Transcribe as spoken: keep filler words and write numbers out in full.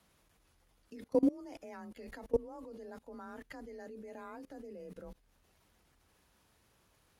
Il comune è anche il capoluogo della comarca della Ribera Alta del Ebro.